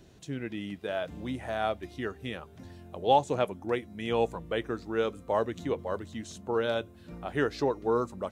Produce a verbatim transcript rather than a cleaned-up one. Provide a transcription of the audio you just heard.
opportunity that we have to hear him. Uh, we'll also have a great meal from Baker's Ribs Barbecue, a barbecue spread. Uh, hear a short word from Doctor